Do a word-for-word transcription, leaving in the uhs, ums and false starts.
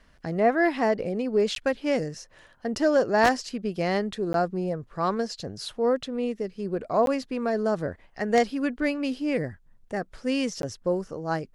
I never had any wish but his, until at last he began to love me and promised and swore to me that he would always be my lover and that he would bring me here. That pleased us both alike.